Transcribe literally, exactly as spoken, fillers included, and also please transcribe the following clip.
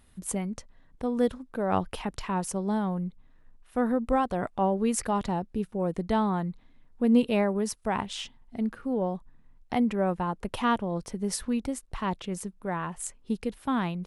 Absent, the little girl kept house alone, for her brother always got up before the dawn, when the air was fresh and cool, and drove out the cattle to the sweetest patches of grass he could find